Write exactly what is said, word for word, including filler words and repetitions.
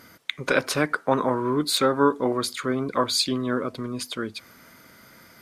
The attack on our root server overstrained our senior administrator.